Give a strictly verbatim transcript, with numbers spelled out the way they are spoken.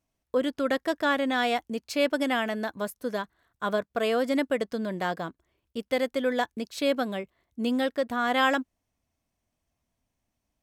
ഒരു തുടക്കക്കാരനായ നിക്ഷേപകനാണെന്ന വസ്തുത അവർ പ്രയോജനപ്പെടുത്തുന്നുണ്ടാകാം, ഇത്തരത്തിലുള്ള നിക്ഷേപങ്ങൾ നിങ്ങൾക്ക് ധാരാളം